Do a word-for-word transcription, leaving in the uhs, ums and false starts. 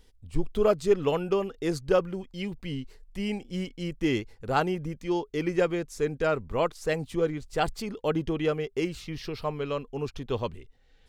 যুক্তরাজ্যের লন্ডন এসডব্লিউইউপি তিন ইইতে রানি দ্বিতীয় এলিজাবেথ সেন্টার ব্রড স্যাংচুয়ারির চার্চিল অডিটোরিয়ামে এই শীর্ষ সম্মেলন অনুষ্ঠিত হবে